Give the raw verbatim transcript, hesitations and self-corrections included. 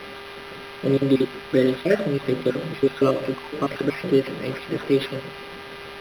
And indeed, very exciting newspaper, which allows to go back to the station and to the station.